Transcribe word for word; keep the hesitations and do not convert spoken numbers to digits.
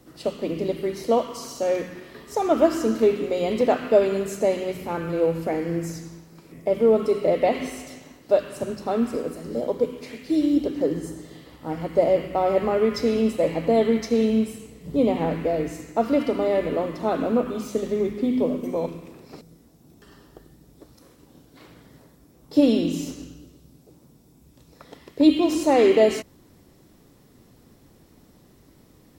shopping delivery slots, so some of us, including me, ended up going and staying with family or friends. Everyone did their best, but sometimes it was a little bit tricky because I had their, I had my routines, they had their routines. You know how it goes. I've lived on my own a long time. I'm not used to living with people anymore. Keys. People say there's